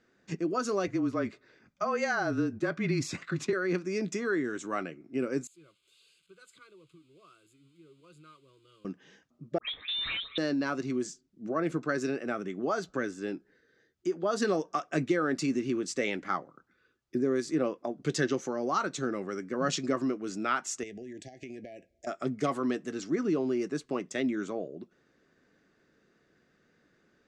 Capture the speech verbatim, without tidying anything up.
It wasn't like it was like, oh yeah, the Deputy Secretary of the Interior is running. You know, it's, you know, but that's kind of what Putin was. You know, it was not well known. But then now that he was running for president and now that he was president, it wasn't a, a guarantee that he would stay in power. There was, you know, a potential for a lot of turnover. The Russian government was not stable. You're talking about a, a government that is really only at this point ten years old.